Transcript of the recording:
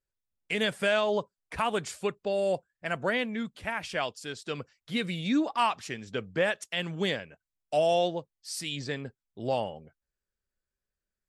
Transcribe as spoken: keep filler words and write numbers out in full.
N F L, college football, and a brand new cash-out system give you options to bet and win all season long.